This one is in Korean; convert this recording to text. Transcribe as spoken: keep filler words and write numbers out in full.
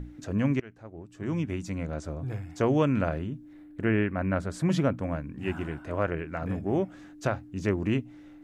전용기를 타고 조용히 베이징에 가서 네. 저우언라이를 만나서 스무 시간 동안 얘기를 야. 대화를 나누고 네. 자 이제 우리